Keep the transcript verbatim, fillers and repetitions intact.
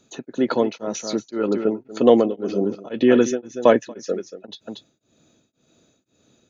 typically contrasts with dualism, phenomenalism, idealism, vitalism, and, and